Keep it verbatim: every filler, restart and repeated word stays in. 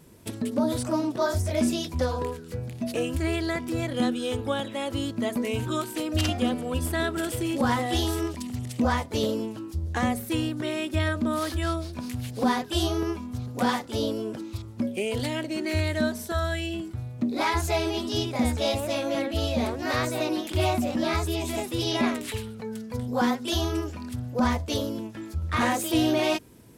Busco un postrecito. Entre la tierra bien guardaditas tengo semilla muy sabrosita. Guatín, guatín. Así me llamo yo. Guatín, guatín. El jardinero soy. Las semillitas que se me olvidan nacen y crecen y así se estiran. Guatín, guatín. Así me